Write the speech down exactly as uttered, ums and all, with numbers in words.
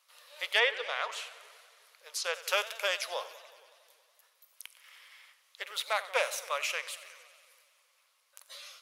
He gave them out and said, turn to page one. It was Macbeth by Shakespeare.